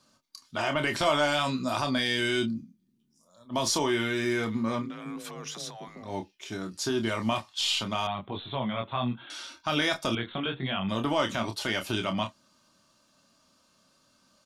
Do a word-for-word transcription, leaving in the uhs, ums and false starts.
Nej, men det är klart, han är ju, man såg ju i försäsong och tidigare matcherna på säsongen att han, han letade liksom lite grann, och det var ju kanske tre, fyra matcher